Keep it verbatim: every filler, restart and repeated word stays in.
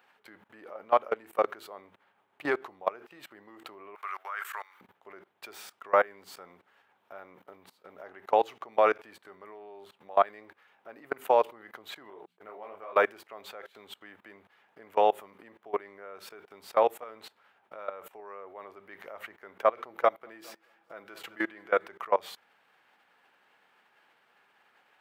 to be uh, not only focus on pure commodities. We moved to a little bit away from, call it just grains and, and, and, and agricultural commodities to minerals, mining, and even fast-moving consumables. You know, one of our latest transactions, we've been involved in importing uh, certain cell phones uh, for uh, one of the big African telecom companies and distributing that across